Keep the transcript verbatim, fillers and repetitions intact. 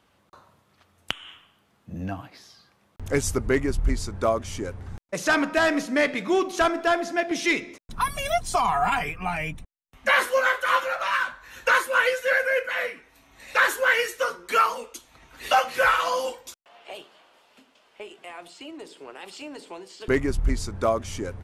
Nice. It's the biggest piece of dog shit. Sometimes it may be good, sometimes it may be shit. I mean, it's alright, like... That's what I'm talking about! That's why he's the M V P! That's why he's the GOAT! The GOAT! Hey, hey, I've seen this one, I've seen this one. This is the biggest piece of dog shit.